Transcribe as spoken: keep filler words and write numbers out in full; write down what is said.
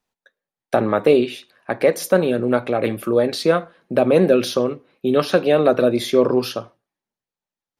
Tanmateix, aquests tenien una clara influència de Mendelssohn i no seguien la tradició russa.